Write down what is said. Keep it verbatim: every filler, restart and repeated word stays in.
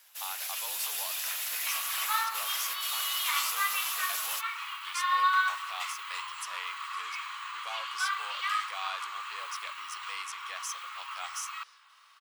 And I've also wanted to come and take this opportunity as well to say thank you so much to everyone who supported the podcast and May Contain, because without the support of you guys, I won't be able to get these amazing guests on the podcast.